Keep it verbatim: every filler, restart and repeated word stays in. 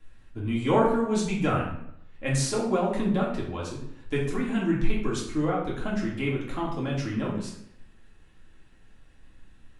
The New Yorker was begun, and so well conducted was it that three hundred papers throughout the country gave it complimentary notice.